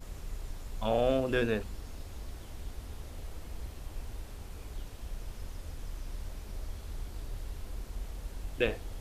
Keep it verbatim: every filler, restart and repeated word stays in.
어 네네. 네.